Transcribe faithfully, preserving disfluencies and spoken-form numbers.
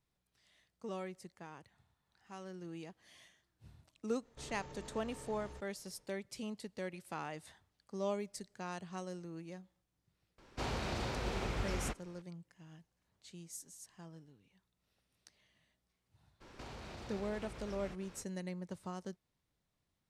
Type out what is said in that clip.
Glory to God. Hallelujah. Luke chapter twenty-four, verses thirteen to thirty-five. Glory to God. Hallelujah. Praise the living God. Jesus. Hallelujah. The word of the Lord reads in the name of the Father,